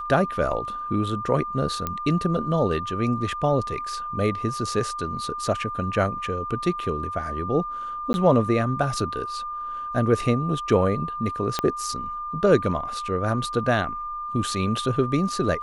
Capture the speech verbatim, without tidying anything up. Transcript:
Dykveld, whose adroitness and intimate knowledge of English politics made his assistance at such a conjuncture particularly valuable, was one of the ambassadors, and with him was joined Nicholas Witsen, the burgomaster of Amsterdam, who seems to have been selected